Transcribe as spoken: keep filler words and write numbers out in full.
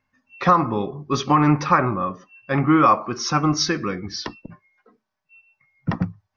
Campbell was born in Teignmouth and grew up with seven siblings.